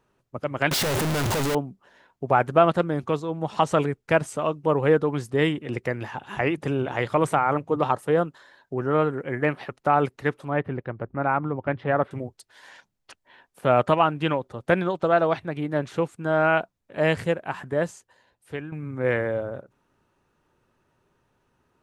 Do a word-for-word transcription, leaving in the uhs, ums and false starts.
ما كان- ما كانش هيتم انقاذ امه. وبعد بقى ما تم انقاذ امه حصلت كارثه اكبر، وهي دومز داي اللي كان ه- هيقتل هيخلص على العالم كله حرفيا. ولولا الرمح بتاع الكريبتونايت اللي كان باتمان عامله ما كانش هيعرف يموت. فطبعا دي نقطه. تاني نقطه بقى، لو احنا جينا شفنا اخر احداث فيلم